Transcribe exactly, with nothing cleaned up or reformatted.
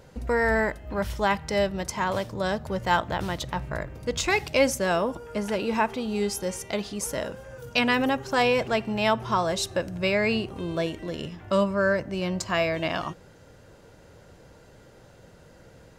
Super reflective metallic look without that much effort. The trick is though, is that you have to use this adhesive. And I'm gonna apply it like nail polish, but very lightly over the entire nail.